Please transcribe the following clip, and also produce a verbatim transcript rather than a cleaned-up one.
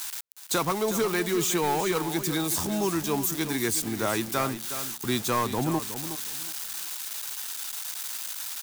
자, 박명수의 라디오쇼 여러분께 드리는 선물을 좀 소개해드리겠습니다. 일단 우리 저 너무